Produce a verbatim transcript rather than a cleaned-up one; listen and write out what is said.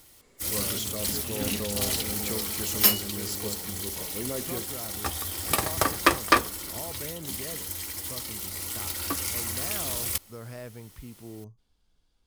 była też czas do, do ciągu pieszonego z kostki zwłokowej. Najpierw they're having people